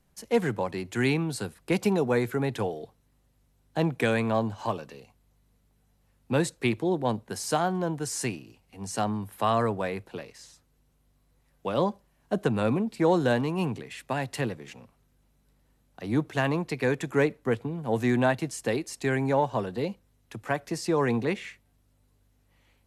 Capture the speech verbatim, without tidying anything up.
Everybody dreams of getting away from it all and going on holiday. Most people want the sun and the sea in some faraway place. Well, at the moment you're learning English by television. Are you planning to go to Great Britain or the United States during your holiday to practice your English?